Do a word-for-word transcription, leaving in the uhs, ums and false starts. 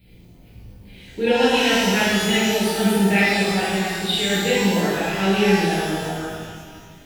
We are lucky enough to have his many sons and background to share a bit more about how he ended up.